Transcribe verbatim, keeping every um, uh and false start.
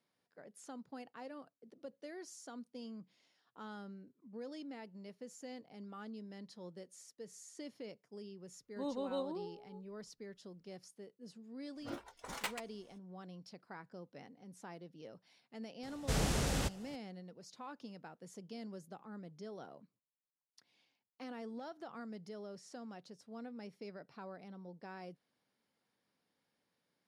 at some point. I don't, but there's something um, really magnificent and monumental that's specifically with spirituality and your spiritual gifts that is really ready and wanting to crack open inside of you. And the animal that came in and it was talking about this again was the armadillo. And I love the armadillo so much. It's one of my favorite power animal guides.